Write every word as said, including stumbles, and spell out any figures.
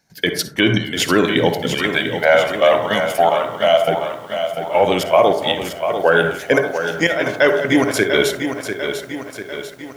it's good news, really. Ultimately, that you have uh, room for uh, for all those bottles that you've acquired. And you know, I, I, I do want to say this. I do want to say this. I do want to say this.